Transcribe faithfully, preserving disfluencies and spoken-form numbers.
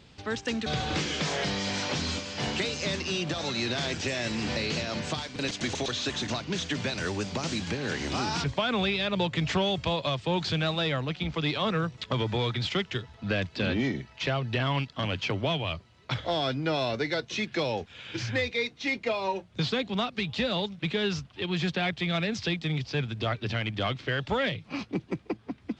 First thing to... K N E W nine ten A M, five minutes before six o'clock. Mister Benner with Bobby Berry. And finally, animal control po- uh, folks in L A are looking for the owner of a boa constrictor that uh, mm. chowed down on a chihuahua. Oh, no, they got Chico. The snake ate Chico. The snake will not be killed because it was just acting on instinct and considered the, dog, the tiny dog fair prey.